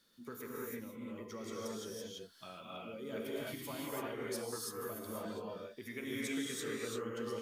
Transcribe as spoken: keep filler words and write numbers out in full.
perfect, you know, it draws your attention. Uh, yeah, if you keep flying right now, it's perfect as well. If you're going to use crickets or